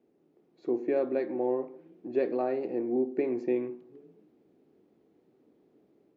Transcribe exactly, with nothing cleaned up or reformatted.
Sophia Blackmore Jack Lai and Wu Peng Seng